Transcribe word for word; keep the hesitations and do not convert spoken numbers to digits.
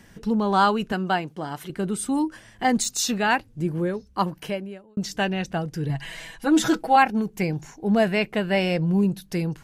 pelo Malawi e também pela África do Sul, antes de chegar, digo eu, ao Quénia, onde está nesta altura. Vamos recuar no tempo. Uma década é muito tempo